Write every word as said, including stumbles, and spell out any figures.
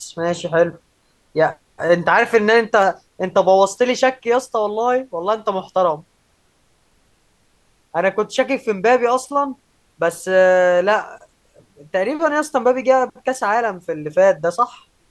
ماشي حلو. يا انت عارف ان انت انت بوظت لي شك يا اسطى، والله والله انت محترم. انا كنت شاكك في مبابي اصلا، بس آه، لا. تقريبا يا اسطى مبابي جاب كاس عالم في اللي فات ده، صح؟